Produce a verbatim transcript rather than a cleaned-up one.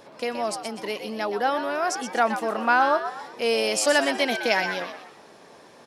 que hemos entre inaugurado nuevas y transformado eh, solamente en este año.